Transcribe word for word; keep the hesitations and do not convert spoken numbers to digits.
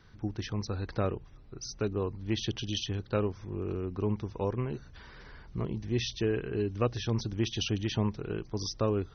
pół tysiąca hektarów. Z tego dwieście trzydzieści hektarów gruntów ornych, no i dwieście, dwa tysiące dwieście sześćdziesiąt pozostałych